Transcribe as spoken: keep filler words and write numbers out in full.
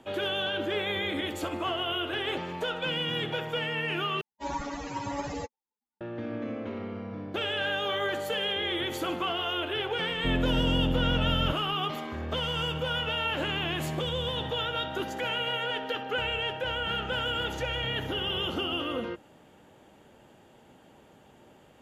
Can he hit somebody to make me feel? He'll receive somebody with open arms, open eyes, open up the sky, let the planet that I love shine through.